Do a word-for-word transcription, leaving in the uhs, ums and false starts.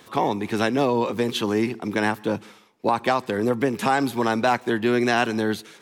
call them because I know eventually I'm going to have to walk out there. And there have been times when I'm back there doing that and there's